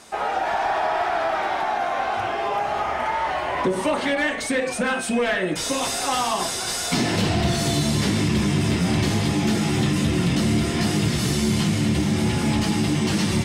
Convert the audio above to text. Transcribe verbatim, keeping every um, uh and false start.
The fucking exit's that way. Fuck off.